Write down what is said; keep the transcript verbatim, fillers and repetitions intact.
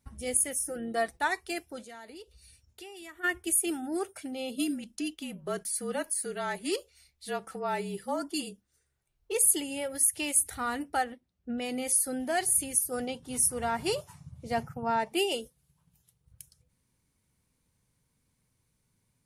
जैसे सुंदरता के पुजारी के यहाँ किसी मूर्ख ने ही मिट्टी की बदसूरत सुराही रखवाई होगी, इसलिए उसके स्थान पर मैंने सुंदर सी सोने की सुराही रखवा दी।